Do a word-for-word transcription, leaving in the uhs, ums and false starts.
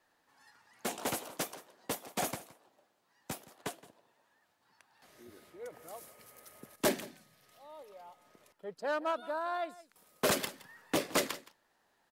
Shoot him, Phelps. Oh, yeah. Okay, tear him up, guys.